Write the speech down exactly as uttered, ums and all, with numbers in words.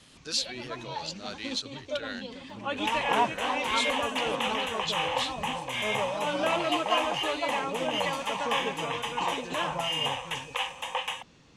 This vehicle is not easily turned.